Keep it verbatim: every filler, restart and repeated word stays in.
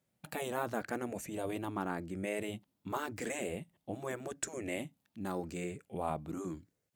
Mĩthako ĩrathaka na mũbira wĩna marangi merĩ ma grey, ũmwe mũtune na ũngĩ wa blue